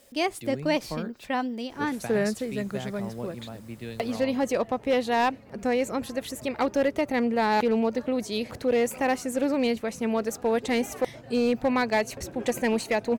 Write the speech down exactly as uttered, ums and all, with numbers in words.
Guess the question from the answer. Jeżeli chodzi o papieża, to jest on przede wszystkim autorytetem dla wielu młodych ludzi, który stara się zrozumieć właśnie młode społeczeństwo i pomagać współczesnemu światu.